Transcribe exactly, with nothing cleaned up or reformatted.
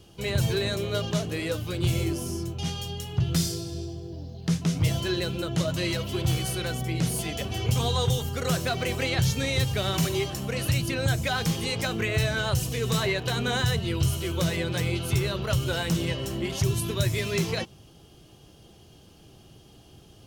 Медленно падая вниз, медленно падая вниз, разбить себе голову в кровь о прибрежные камни. Презрительно, как в декабре, остывает она, не успевая найти оправдание, и чувство вины